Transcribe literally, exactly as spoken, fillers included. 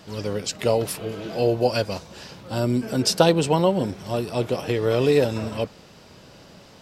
whether it's golf or, or whatever. Um, and today was one of them. I, I got here early and I